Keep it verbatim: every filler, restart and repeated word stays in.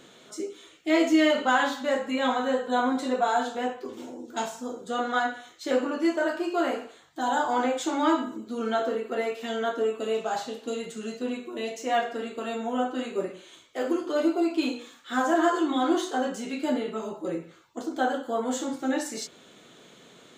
এই যে বাঁশ বেত দিয়ে আমাদের গ্রাম অঞ্চলে বাঁশ বেত গাছ জন্মায়, সেগুলো দিয়ে তারা কি করে, তারা অনেক সময় দোলনা তৈরি করে, খেলনা তৈরি করে, বাঁশের তৈরি ঝুড়ি তৈরি করে, চেয়ার তৈরি করে, মোড়া তৈরি করে। এগুলো তৈরি করে কি হাজার হাজার মানুষ তাদের জীবিকা নির্বাহ করে, অর্থাৎ তাদের কর্মসংস্থানের সৃষ্টি।